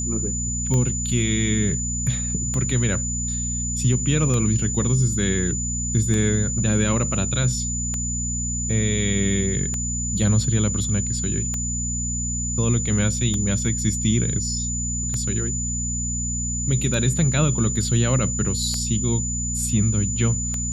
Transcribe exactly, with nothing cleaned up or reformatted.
No sé. Porque, porque mira, si yo pierdo mis recuerdos desde, desde de, de ahora para atrás, eh, ya no sería la persona que soy hoy. Todo lo que me hace y me hace existir es lo que soy hoy. Me quedaré estancado con lo que soy ahora, pero sigo siendo yo.